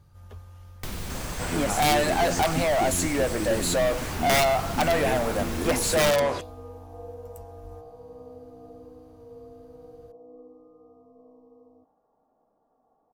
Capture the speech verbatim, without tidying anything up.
Yes. And I, I'm here. I see you every day, so uh, I know you're hanging with them. Yes. So.